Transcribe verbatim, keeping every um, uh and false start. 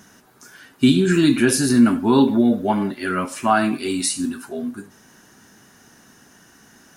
He usually dresses in a World War One era Flying Ace uniform with